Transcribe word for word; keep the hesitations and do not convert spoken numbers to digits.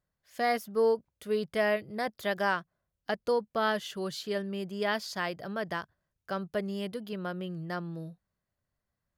Facebook, Twitter ꯅꯠꯇ꯭ꯔꯒ ꯑꯇꯣꯞꯄ social media side ꯑꯃꯗ ꯀꯝꯄꯅꯤ ꯑꯗꯨꯒꯤ ꯃꯃꯤꯡ ꯅꯝꯃꯨ꯫